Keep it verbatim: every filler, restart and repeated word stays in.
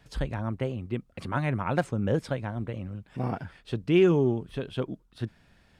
tre gange om dagen. Det, altså mange af dem har aldrig fået mad tre gange om dagen. Vel? Nej. Så det er jo... Så, så, så